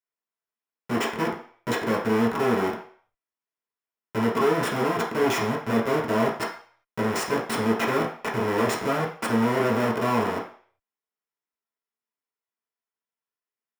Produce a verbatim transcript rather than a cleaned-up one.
This clip is properly recorded. In the Queen's Wall Station, they both walked on the steps of the church from the West Bank to Mooreveld Army.